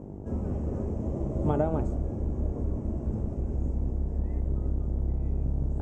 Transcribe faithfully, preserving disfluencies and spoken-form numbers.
Mana mas?